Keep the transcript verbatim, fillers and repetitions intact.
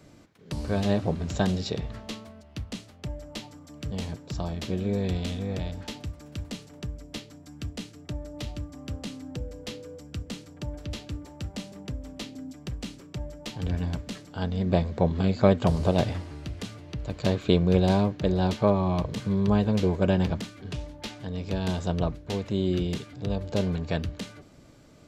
เพื่อให้ผมมันสั้นเฉยๆนี่ครับซอยไปเรื่อยเรื่อยดูนะครับอันนี้แบ่งผมไม่ค่อยตรงเท่าไหร่ถ้าใครฝีมือแล้วเป็นแล้วก็ไม่ต้องดูก็ได้นะครับอันนี้ก็สำหรับผู้ที่เริ่มต้นเหมือนกัน